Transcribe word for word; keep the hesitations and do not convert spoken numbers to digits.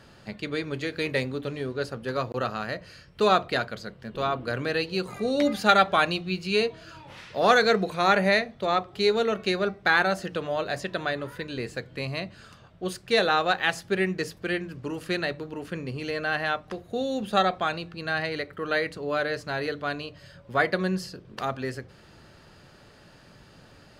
है कि भाई मुझे कहीं डेंगू तो नहीं होगा, सब जगह हो रहा है, तो आप क्या कर सकते हैं? तो आप घर में रहिए, खूब सारा पानी पीजिए, और अगर बुखार है तो आप केवल और केवल पैरासीटामोल, एसिटामिनोफेन ले सकते हैं। उसके अलावा एस्पिरिन, डिस्पिरिन, ब्रूफिन, आइबुप्रोफेन नहीं लेना है आपको। खूब सारा पानी पीना है, इलेक्ट्रोलाइट्स, ओआरएस, नारियल पानी, विटामिन्स आप ले सकते हैं।